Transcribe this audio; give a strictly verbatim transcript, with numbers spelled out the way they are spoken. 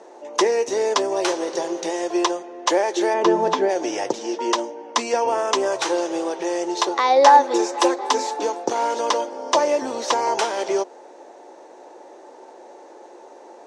Tell me why you me done tell you know. Try try do what try me I give you know. Be a want me I tell me what any so. I love it. This practice your pan no no. Why you lose some of your